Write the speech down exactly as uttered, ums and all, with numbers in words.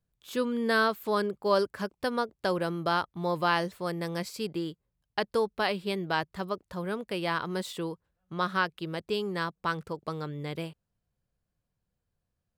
ꯆꯨꯝꯅ phone call ꯈꯛꯇꯃꯛ ꯇꯧꯔꯝꯕ ꯃꯣꯕꯥꯏꯜ ꯐꯣꯟꯅ ꯉꯁꯤꯗꯤ ꯑꯇꯣꯞꯄ ꯑꯍꯦꯟꯕ ꯊꯕꯛ ꯊꯧꯔꯝ ꯀꯌꯥ ꯑꯃꯁꯨ ꯃꯍꯥꯛꯀꯤ ꯃꯇꯦꯡꯅ ꯄꯥꯡꯊꯣꯛꯄ ꯉꯝꯅꯔꯦ꯫